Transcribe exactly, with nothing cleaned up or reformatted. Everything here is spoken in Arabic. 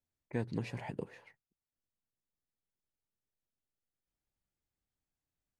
كده اتناشر حداشر.